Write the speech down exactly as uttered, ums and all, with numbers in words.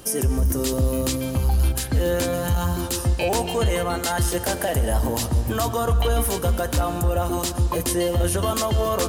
Sirmuto okureba nashika kariraho nogor kwevuga gatamburaho etse bajoba nogoro